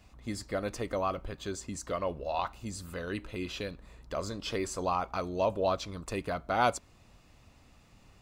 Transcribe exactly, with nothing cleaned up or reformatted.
He's going to take a lot of pitches. He's going to walk. He's very patient, doesn't chase a lot. I love watching him take at bats.